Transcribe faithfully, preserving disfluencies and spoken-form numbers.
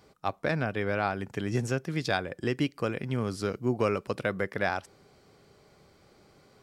Appena arriverà l'intelligenza artificiale, le piccole news Google potrebbe crearsi.